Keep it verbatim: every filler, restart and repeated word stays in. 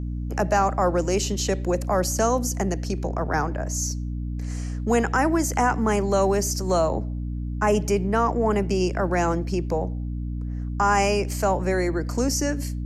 about our relationship with ourselves and the people around us. When I was at my lowest low, I did not want to be around people. I felt very reclusive.